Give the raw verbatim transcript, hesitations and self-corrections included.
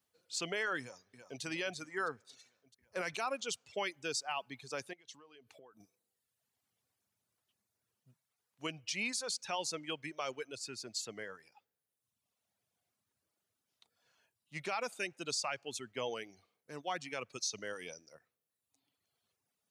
Samaria, and to the ends of the earth. And I got to just point this out because I think it's really important. When Jesus tells them, you'll be my witnesses in Samaria, you got to think the disciples are going, man, why'd you got to put Samaria in there?